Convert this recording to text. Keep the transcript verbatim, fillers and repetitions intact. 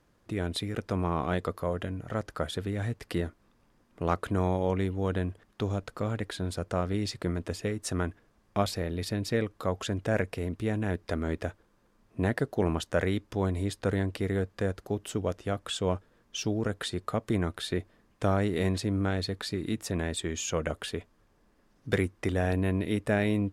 Tian siirtomaa-aikakauden ratkaisevia hetkiä. Lucknow oli vuoden tuhatkahdeksansataaviisikymmentäseitsemän aseellisen selkkauksen tärkeimpiä näyttämöitä. Näkökulmasta riippuen historiankirjoittajat kutsuvat jaksoa suureksi kapinaksi tai ensimmäiseksi itsenäisyyssodaksi. Brittiläinen Itä-Intian